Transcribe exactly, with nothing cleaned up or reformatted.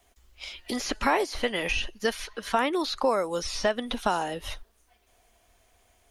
In surprise finish, the f final score was seven to five.